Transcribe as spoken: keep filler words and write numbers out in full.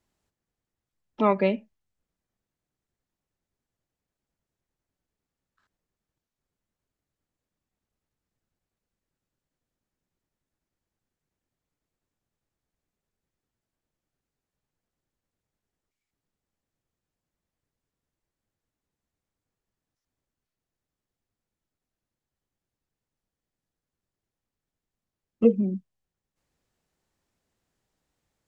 Ok. Ujú.